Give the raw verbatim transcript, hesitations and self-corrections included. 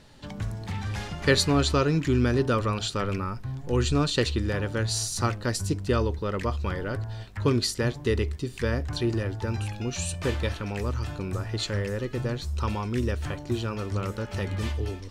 Personajların gülməli davranışlarına, orijinal şəkillərə və sarkastik dialoqlara baxmayaraq, komikslər dedektiv və thrillerdən tutmuş süper qəhrəmanlar haqqında hekayələrə qədər tamamilə fərqli janrlarda təqdim olunur.